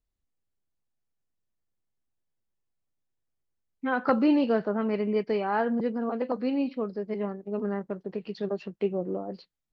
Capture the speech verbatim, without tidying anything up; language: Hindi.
हाँ, कभी नहीं करता था मेरे लिए तो यार, मुझे घर वाले कभी नहीं छोड़ते थे जाने का, मना करते थे कि चलो छुट्टी कर लो आज।